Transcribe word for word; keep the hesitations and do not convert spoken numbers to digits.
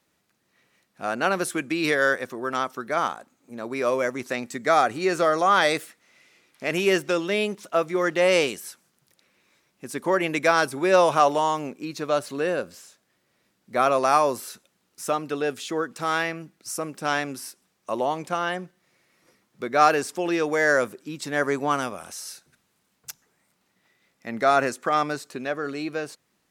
Uh, none of us would be here if it were not for God. You know, we owe everything to God. He is our life, and he is the length of your days. It's according to God's will how long each of us lives. God allows some to live short time, sometimes a long time, but God is fully aware of each and every one of us. And God has promised to never leave us